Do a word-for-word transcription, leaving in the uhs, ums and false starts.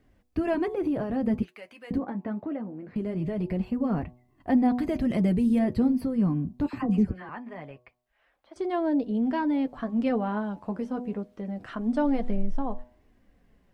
ترى ما الذي أرادت الكاتبة أن تنقله من خلال ذلك الحوار؟ الناقدة الأدبية جون سويونغ تحدثنا عن ذلك. 최진영은 인간의 관계와 거기서 비롯되는 감정에 대해서